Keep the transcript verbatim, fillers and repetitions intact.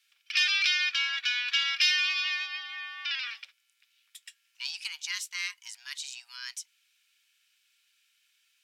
Now you can adjust that as much as you want.